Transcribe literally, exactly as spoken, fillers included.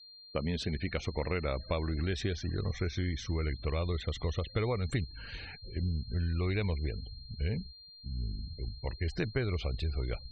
también significa socorrer a Pablo Iglesias, y yo no sé si su electorado, esas cosas, pero bueno, en fin, eh, lo iremos viendo, ¿eh? Porque este Pedro Sánchez, oiga,